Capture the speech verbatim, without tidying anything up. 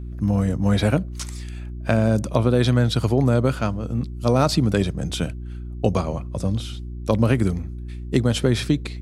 Mooi, mooi zeggen. Uh, als we deze mensen gevonden hebben, gaan we een relatie met deze mensen opbouwen. Althans, dat mag ik doen. Ik ben specifiek